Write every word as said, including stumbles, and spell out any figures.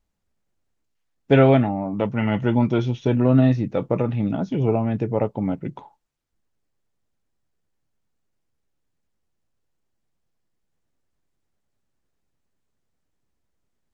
Pero bueno, la primera pregunta es, ¿usted lo necesita para el gimnasio o solamente para comer rico?